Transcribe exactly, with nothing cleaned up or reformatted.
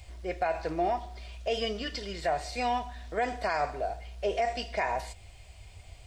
département et une utilisation rentable et efficace